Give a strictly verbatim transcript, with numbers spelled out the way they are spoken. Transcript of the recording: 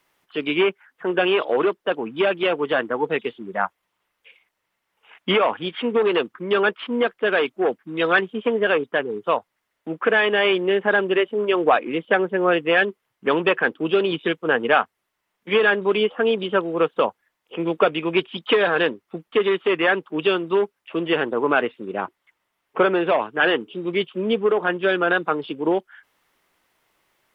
적용이 상당히 어렵다고 이야기하고자 한다고 밝혔습니다. 이어 이 침공에는 분명한 침략자가 있고 분명한 희생자가 있다면서 우크라이나에 있는 사람들의 생명과 일상생활에 대한 명백한 도전이 있을 뿐 아니라 유엔 안보리 상임이사국으로서 중국과 미국이 지켜야 하는 국제질서에 대한 도전도 존재한다고 말했습니다. 그러면서 나는 중국이 중립으로 간주할 만한 방식으로